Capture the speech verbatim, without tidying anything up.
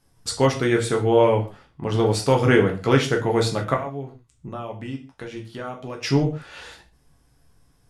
Коштує всього, можливо, сто гривень. Кличте когось на каву, на обід, кажіть, я плачу.